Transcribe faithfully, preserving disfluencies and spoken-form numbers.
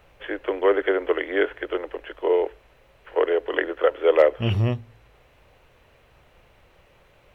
Τον κώδικα δεοντολογίας και τον υποπτικό φορέα που λέγεται Τράπεζα Ελλάδος. Mm-hmm.